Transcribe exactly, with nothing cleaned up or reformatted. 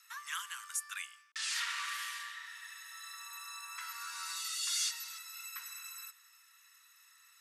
ഞാനാണ് സ്ത്രീ.